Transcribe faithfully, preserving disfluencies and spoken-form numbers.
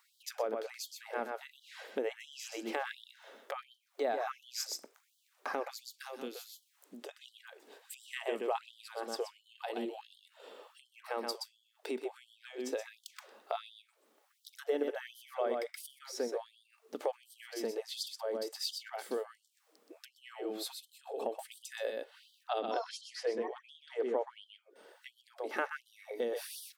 by the police once we have it, but they easily can. But yeah, how does how does how does the you know the head of Black Lives Matter or anyone counsel people who are looting? Um, at the end of the day, if you like focusing on the problem of looting, it's just a way to distract from the real sort of conflict here. Um, and using what would be a problem, it would be happening if